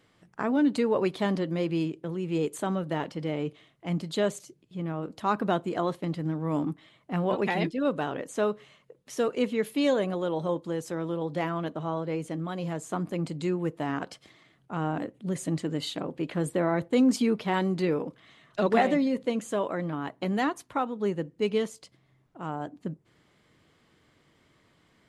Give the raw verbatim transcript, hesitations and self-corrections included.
I want to do what we can to maybe alleviate some of that today and to just, you know, talk about the elephant in the room and what okay. we can do about it. So, so if you're feeling a little hopeless or a little down at the holidays and money has something to do with that, uh, listen to this show because there are things you can do, okay. whether you think so or not. And that's probably the biggest, uh, the